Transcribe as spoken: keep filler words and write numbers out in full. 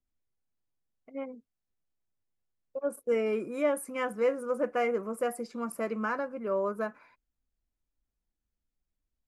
É, eu sei. E assim, às vezes você tá, você assiste uma série maravilhosa.